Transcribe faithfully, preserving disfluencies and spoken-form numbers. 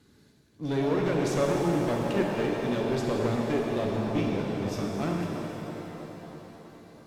Le he organizado un banquete en el restaurante La Bombilla de San Ángel.